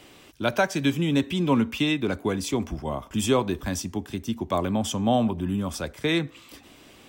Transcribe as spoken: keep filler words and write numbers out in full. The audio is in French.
La taxe est devenue une épine dans le pied de la coalition au pouvoir. Plusieurs des principaux critiques au Parlement sont membres de l'Union sacrée.